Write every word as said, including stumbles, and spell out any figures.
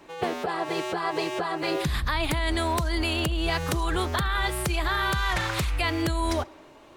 Pavé, pavé, pavé, I had no only a cool of